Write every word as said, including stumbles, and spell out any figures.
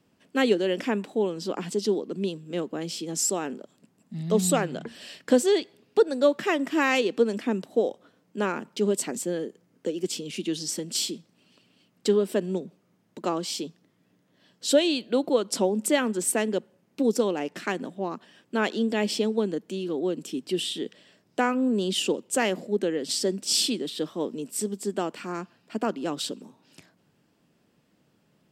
那有的人看破了说啊，这就是我的命，没有关系，那算了，都算了、嗯、可是不能够看开也不能看破，那就会产生的一个情绪就是生气，就会愤怒不高兴。所以如果从这样子三个步骤来看的话，那应该先问的第一个问题就是当你所在乎的人生气的时候，你知不知道他他到底要什么？